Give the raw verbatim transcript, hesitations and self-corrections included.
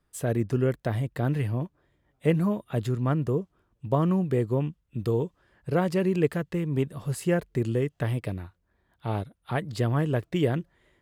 ᱥᱟᱹᱨᱤ ᱫᱩᱞᱟᱹᱲ ᱛᱟᱦᱮᱸ ᱠᱟᱱ ᱨᱮᱦᱚᱸ ᱮᱱᱦᱚᱸ ᱟᱹᱡᱩᱨᱢᱟᱱ ᱫᱚ ᱵᱟᱱᱩ ᱵᱮᱜᱚᱢ ᱫᱚ ᱨᱟᱡᱽᱟᱹᱨᱤ ᱞᱮᱠᱟᱛᱮ ᱢᱤᱫ ᱦᱩᱥᱤᱭᱟᱹᱨ ᱛᱤᱨᱞᱟᱹᱭ ᱛᱟᱦᱮᱸ ᱠᱟᱱᱟ ᱟᱨ ᱟᱡ ᱡᱟᱣᱟᱭ ᱞᱟᱹᱠᱛᱤᱭᱟᱱ